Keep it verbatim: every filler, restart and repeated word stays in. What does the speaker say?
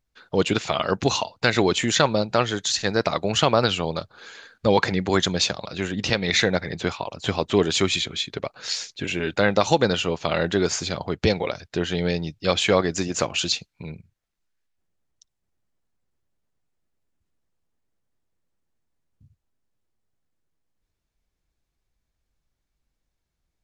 我觉得反而不好。但是我去上班，当时之前在打工上班的时候呢，那我肯定不会这么想了，就是一天没事儿那肯定最好了，最好坐着休息休息，对吧？就是，但是到后边的时候，反而这个思想会变过来，就是因为你要需要给自己找事情，嗯。